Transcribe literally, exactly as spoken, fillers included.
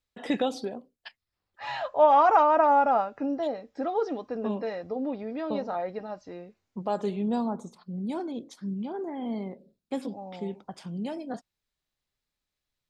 그 가수야? 어, 알아, 알아, 알아. 근데 들어보진 어, 못했는데 너무 유명해서 어. 알긴 하지. 맞아, 유명하지. 작년에, 작년에 계속 빌, 어, 아, 작년인가